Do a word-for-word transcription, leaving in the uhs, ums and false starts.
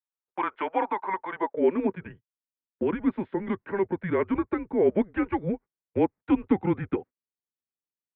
ଉପରେ ଜବରଦଖଲ କରିବାକୁ ଅନୁମତି ଦେଇ ପରିବେଶ ସଂରକ୍ଷଣ ପ୍ରତି ରାଜନେତାଙ୍କ ଅବଜ୍ଞା ଯୋଗୁଁ ଅତ୍ୟନ୍ତ କ୍ରୋଧିତ।